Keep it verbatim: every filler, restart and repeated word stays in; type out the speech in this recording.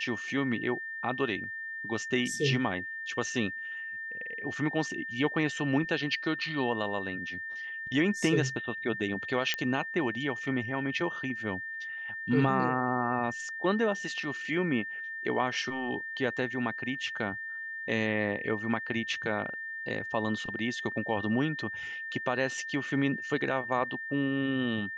assisti o filme, eu adorei. Gostei Sim. demais. Tipo assim, é, o filme. cons- E eu conheço muita gente que odiou La La Land. E eu entendo as Sim. pessoas que odeiam, porque eu acho que na teoria o filme realmente é horrível. Uhum. Mas quando eu assisti o filme, eu acho que até vi uma crítica, é, eu vi uma crítica é, falando sobre isso, que eu concordo muito, que parece que o filme foi gravado com